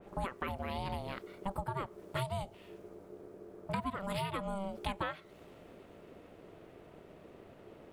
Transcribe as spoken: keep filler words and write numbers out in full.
กูอยากไปไหมอะไรเงี้ยแล้วกูก็แบบไปดิได้ไปต่างประเทศอะมึงแกปะ